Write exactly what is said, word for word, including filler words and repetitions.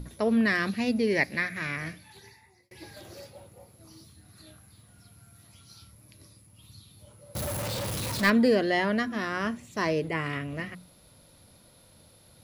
ต้มน้ำให้เดือดนะคะน้ำเดือดแล้วนะคะใส่ด่างนะคะ